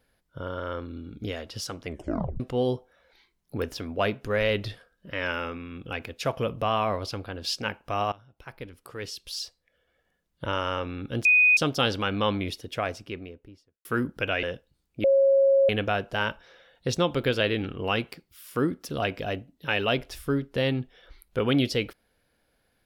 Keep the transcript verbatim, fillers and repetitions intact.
Um, yeah, just something simple with some white bread, um, like a chocolate bar or some kind of snack bar, a packet of crisps. Um, and sometimes my mum used to try to give me a piece of fruit, but I in about that. It's not because I didn't like fruit. Like I, I liked fruit then, but when you take